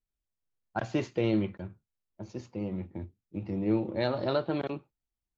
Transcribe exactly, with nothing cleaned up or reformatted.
A sistêmica. A sistêmica, entendeu? Ela, ela também.